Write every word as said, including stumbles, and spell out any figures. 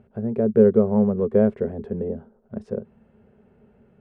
"I think I'd better go home and look after Antonia," I said.